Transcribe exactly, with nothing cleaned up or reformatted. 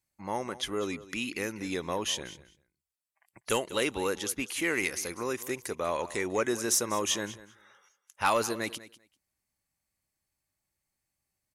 moment to really be in the emotion. Don't label it, just be curious. Like really think about, okay, what is this emotion? How is it making